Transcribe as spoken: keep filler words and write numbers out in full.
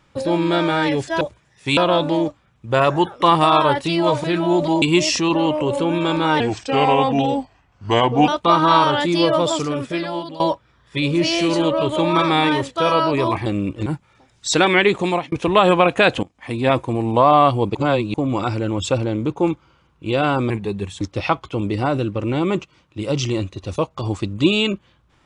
ثم ما يفترض في فرض باب الطهارة وفي الوضوء الشروط ثم ما يفترض باب الطهارة وفصل في الوضوء فيه الشروط ثم ما يفترض. يلا حن السلام عليكم ورحمة الله وبركاته، حياكم الله وبكم وأهلا وسهلا بكم يا من نبدأ درس. التحقتم بهذا البرنامج لأجل أن تتفقهوا في الدين